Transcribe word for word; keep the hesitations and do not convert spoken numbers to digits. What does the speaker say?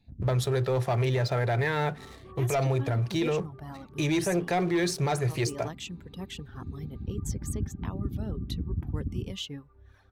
van sobre todo familias a veranear, un plan muy tranquilo. Ibiza, en cambio, es más de fiesta.